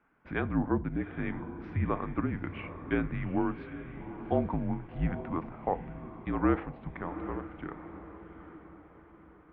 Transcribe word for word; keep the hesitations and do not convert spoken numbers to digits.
Andrew heard the nickname Sila Andreevich and the words "Uncle would give it to us hot" in reference to Count Karaktchev.